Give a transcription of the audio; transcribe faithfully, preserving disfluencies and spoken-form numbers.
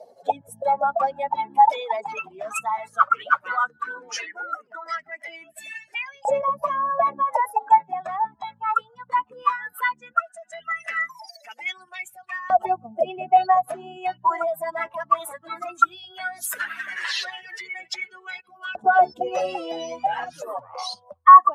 Kids them up on your brincadeira, criança é só brinco com água Kids. Girassol leva doce papelão, carinho pra criança de noite e de manhã. Cabelo mais saudável, com brilho bem macio, pureza na cabeça dos anjinhos. Banho divertido é com água Kids.